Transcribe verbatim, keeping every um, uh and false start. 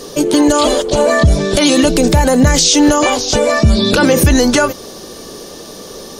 You know, and you're looking kinda nice, you know. Got me feeling your